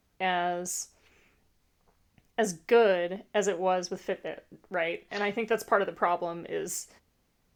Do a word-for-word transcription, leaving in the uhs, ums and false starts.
as as good as it was with Fitbit, right? And I think that's part of the problem is